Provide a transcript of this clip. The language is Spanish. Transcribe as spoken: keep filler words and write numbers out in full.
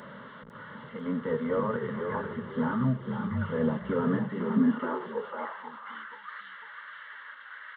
El interior es casi plano, plano, relativamente limitado.